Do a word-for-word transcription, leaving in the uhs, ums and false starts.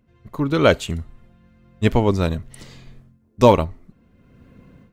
Kurde, lecim. Niepowodzenie. Dobra.